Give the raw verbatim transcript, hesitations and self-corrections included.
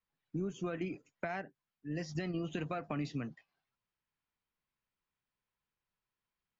Usually far less than used for punishment.